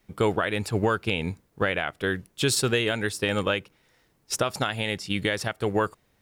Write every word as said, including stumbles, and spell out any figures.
go right into working right after, just so they understand that like stuff's not handed to you. You guys have to work